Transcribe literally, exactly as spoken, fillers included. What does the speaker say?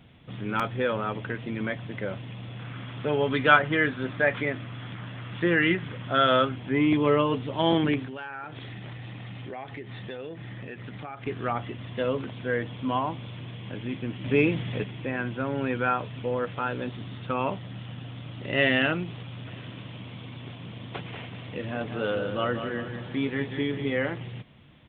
in Nob Hill, Albuquerque, New Mexico. So what we got here is the second series of the world's only glass rocket stove. It's a pocket rocket stove. It's very small. As you can see, it stands only about four or five inches tall, and it has a larger feeder tube here.